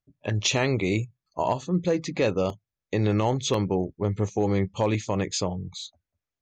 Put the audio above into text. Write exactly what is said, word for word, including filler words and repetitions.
and changi are often played together in an ensemble when performing polyphonic songs.